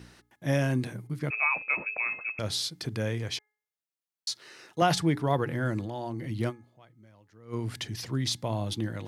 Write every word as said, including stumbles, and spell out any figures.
And we've got us today. Last week, Robert Aaron Long, a young white male, drove to three spas near Atlanta